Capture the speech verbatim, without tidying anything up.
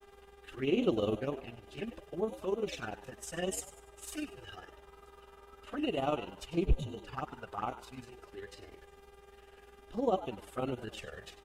Create a logo in GIMP or Photoshop that says Satan Hut. Print it out and tape it to the top of the box using clear tape. Pull up in front of the church